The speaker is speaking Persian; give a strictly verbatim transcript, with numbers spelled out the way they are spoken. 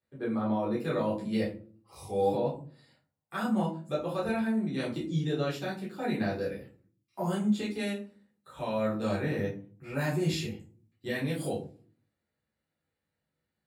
به ممالک راقیه. خب اما و به خاطر همین میگم که ایده داشتن که کاری نداره، آنچه که کار داره روشه. یعنی خب